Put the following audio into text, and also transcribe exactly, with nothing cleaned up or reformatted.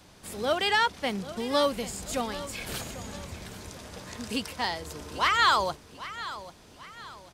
Let's load it up and blow this joint. Because, wow!